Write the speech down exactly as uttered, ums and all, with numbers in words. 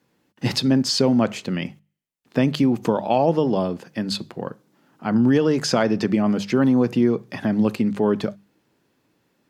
It's meant so much to me. Thank you for all the love and support. I'm really excited to be on this journey with you, and I'm looking forward to